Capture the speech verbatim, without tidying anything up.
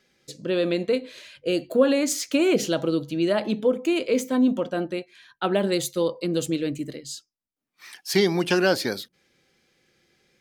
brevemente, eh, ¿cuál es, qué es la productividad y por qué es tan importante hablar de esto en dos mil veintitrés? Sí, muchas gracias.